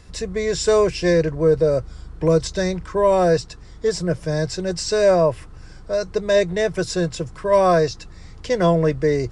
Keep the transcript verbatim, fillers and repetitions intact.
To be associated with a bloodstained Christ is an offense in itself. Uh, the magnificence of Christ can only be